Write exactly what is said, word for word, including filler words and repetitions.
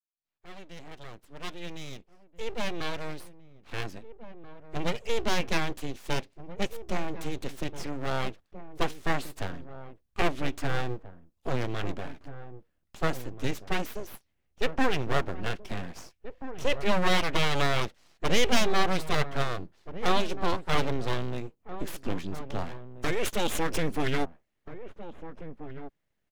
L E D headlights, whatever you need. eBay Motors has it. And with eBay Guaranteed Fit, it's guaranteed to fix your ride the first time, every time, or your money back. Plus, at these prices, you're burning rubber, not gas. Keep your ride or die alive at ebay motors dot com. Eligible items only. Exclusions apply. Are you still searching for your... Are you still searching for your...